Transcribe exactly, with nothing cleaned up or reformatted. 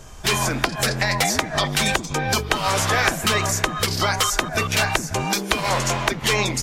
Listen to X, I beat the bars, the snakes, the rats, the cats, the dogs, the games.